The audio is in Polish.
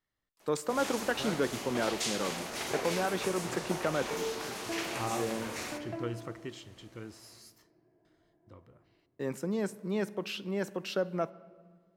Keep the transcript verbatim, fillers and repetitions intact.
To sto metrów tak się nigdy takich pomiarów nie robi. Te pomiary się robi co kilka metrów. A, Więc... czy to jest faktycznie, czy to jest... Dobra. Więc to nie jest, nie jest, potrze- nie jest potrzebna